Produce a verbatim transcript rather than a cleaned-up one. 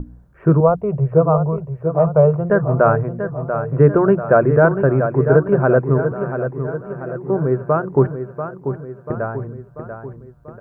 शुरुआती ढिघ वांगुरु ऐं फहिलजंदड़ हूंदा आहिनि, जेतोणीक जालीदार शरीर कुदरती हालत में को मेज़बान कोशिश कंदा आहिनि।